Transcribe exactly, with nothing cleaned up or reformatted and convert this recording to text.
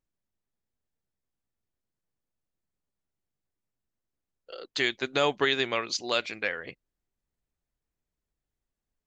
Dude, the no breathing mode is legendary.